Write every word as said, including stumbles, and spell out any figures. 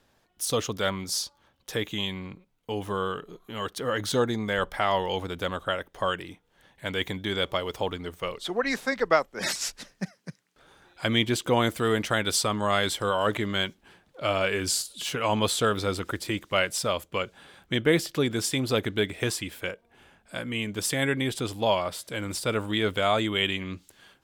social Dems taking over or, or exerting their power over the Democratic Party, and they can do that by withholding their vote. So what do you think about this? I mean, just going through and trying to summarize her argument uh, is should almost serves as a critique by itself. But I mean, basically, this seems like a big hissy fit. I mean, the Sandinistas lost, and instead of reevaluating